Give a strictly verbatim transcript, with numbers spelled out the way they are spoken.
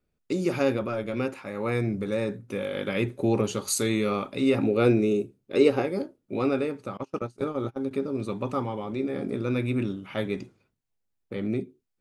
اي حاجه بقى، جماد، حيوان، بلاد، آه، لعيب كوره، شخصيه، اي مغني، اي حاجه. وانا ليا بتاع عشر اسئله ولا حاجه كده بنظبطها مع بعضينا، يعني اللي انا اجيب الحاجه دي. فاهمني؟